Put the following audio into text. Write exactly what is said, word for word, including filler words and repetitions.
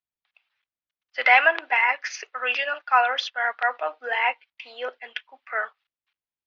The Diamondbacks' original colors were purple, black, teal, and copper.